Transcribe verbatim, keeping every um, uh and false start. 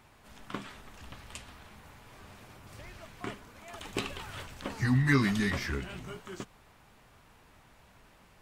Humiliation.